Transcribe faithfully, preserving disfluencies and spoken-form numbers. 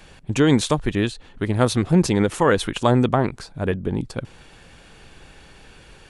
And during the stoppages, we can have some hunting in the forest which line the banks, added Benito.